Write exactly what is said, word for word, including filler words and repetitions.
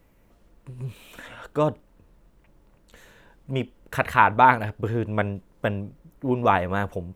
ก็มีขาดขาดบ้างนะครับคือมันมันวุ่นวายมากผม